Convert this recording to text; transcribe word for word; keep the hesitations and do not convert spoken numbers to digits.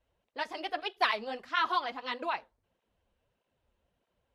แล้วฉันก็จะไม่จ่ายเงินค่าห้องอะไรทั้งนั้นด้วย